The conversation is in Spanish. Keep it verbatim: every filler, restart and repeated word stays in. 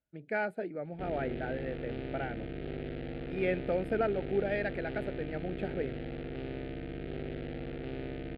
mi casa y vamos a bailar desde temprano. Y entonces la locura era que la casa tenía muchas velas.